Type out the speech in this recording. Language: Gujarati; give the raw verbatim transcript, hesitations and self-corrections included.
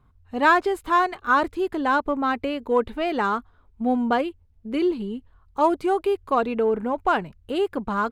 રાજસ્થાન આર્થિક લાભ માટે ગોઠવેલા મુંબઈ દિલ્હી ઔદ્યોગિક કોરિડોરનો પણ એક ભાગ